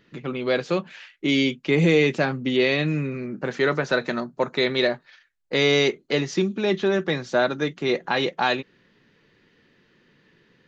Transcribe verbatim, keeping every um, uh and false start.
que es el universo y que también prefiero pensar que no, porque mira, eh, el simple hecho de pensar de que hay alguien